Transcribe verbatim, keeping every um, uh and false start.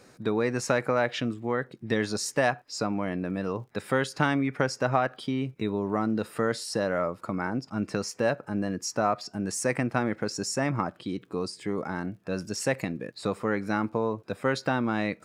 The way the cycle actions work, there's a step somewhere in the middle. The first time you press the hotkey, it will run the first set of commands until step, and then it stops. And the second time you press the same hotkey, it goes through and does the second bit. So for example, the first time I